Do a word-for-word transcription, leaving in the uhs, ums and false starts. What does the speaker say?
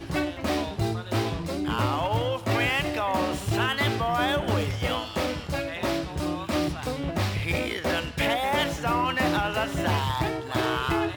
He's been passed on the other side now.